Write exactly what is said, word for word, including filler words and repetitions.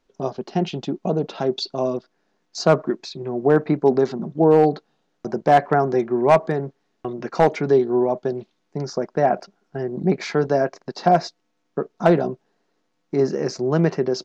of attention to other types of subgroups, you know, where people live in the world, the background they grew up in, um, the culture they grew up in, things like that, and make sure that the test item is as limited as